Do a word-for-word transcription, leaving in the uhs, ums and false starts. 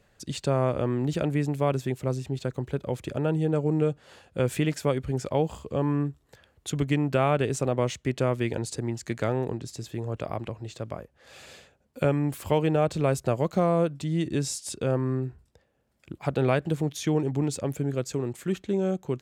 ich da ähm, nicht anwesend war, deswegen verlasse ich mich da komplett auf die anderen hier in der Runde. Äh, Felix war übrigens auch ähm, zu Beginn da, der ist dann aber später wegen eines Termins gegangen und ist deswegen heute Abend auch nicht dabei. Ähm, Frau Renate Leistner-Rocker, die ist, ähm, hat eine leitende Funktion im Bundesamt für Migration und Flüchtlinge, kurz